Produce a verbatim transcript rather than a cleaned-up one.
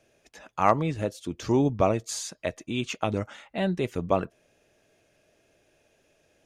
Armies had to throw bullets at each other, and if a bullet